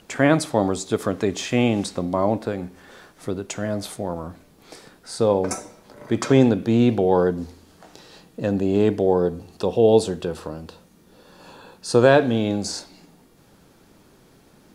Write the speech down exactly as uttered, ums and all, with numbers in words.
transformer is different. They changed the mounting for the transformer. So between the B board and the A board, the holes are different. So that means